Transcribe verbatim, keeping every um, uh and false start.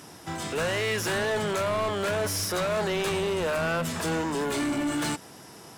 blazing on a sunny afternoon.